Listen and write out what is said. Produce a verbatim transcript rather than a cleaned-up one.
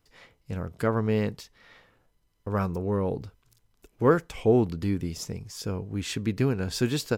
in our government, around the world. We're told to do these things, so we should be doing them. So just to